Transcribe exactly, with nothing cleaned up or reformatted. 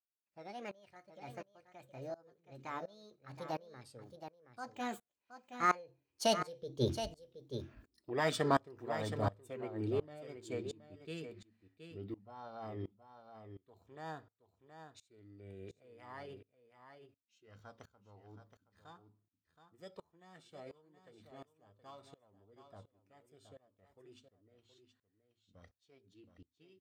חברים, אני החלטתי לעשות פודקאסט היום, לטעמי עתידני משהו. פודקאסט על צ'אט ג'י פי טי. אולי שמעתם כבר את הצמד מילים האלה, צ'אט ג'י פי טי. מדובר על תוכנה של איי איי שהיא אחת החברות איתך. זו תוכנה שהיום אם אתה נכנס לאתר שלה, מוריד את האפליקציה שלה, אתה יכול להשתמש בצ'אט ג'י פי טי